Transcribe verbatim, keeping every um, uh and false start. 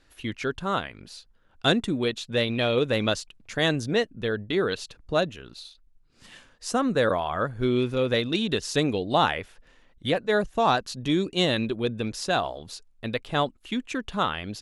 future times, unto which they know they must transmit their dearest pledges. Some there are who, though they lead a single life, yet their thoughts do end with themselves, and account future times